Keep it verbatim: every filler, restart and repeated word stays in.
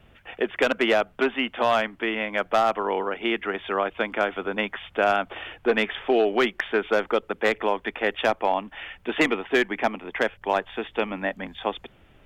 It's going to be a busy time being a barber or a hairdresser, I think, over the next uh, the next four weeks as they've got the backlog to catch up on. December the third, we come into the traffic light system, and that means hospitality